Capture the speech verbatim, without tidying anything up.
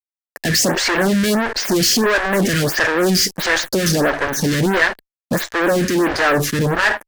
Excepcionalment, si així ho admeten els serveis gestors de la conselleria, es podrà utilitzar el format